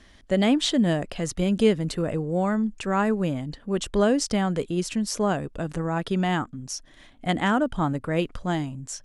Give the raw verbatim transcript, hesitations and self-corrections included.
The name Chinook has been given to a warm, dry wind which blows down the eastern slope of the Rocky Mountains and out upon the Great Plains.